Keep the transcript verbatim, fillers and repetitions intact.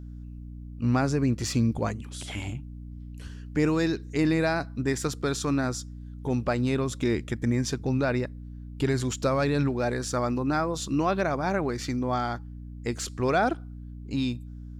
más de veinticinco años. ¿Qué? Pero él, él era de esas personas, compañeros que, que tenían secundaria, que les gustaba ir a lugares abandonados, no a grabar, güey, sino a explorar y